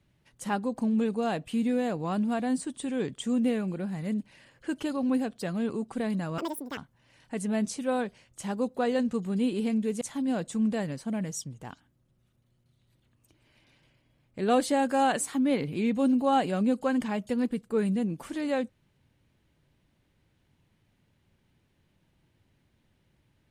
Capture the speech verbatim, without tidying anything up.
자국 곡물과 비료의 원활한 수출을 주 내용으로 하는 흑해곡물 협정을 우크라이나와 맺었습니다. 하지만 칠월 자국 관련 부분이 이행되지 참여 중단을 선언했습니다. 러시아가 삼일 일본과 영유권 갈등을 빚고 있는 쿠릴 열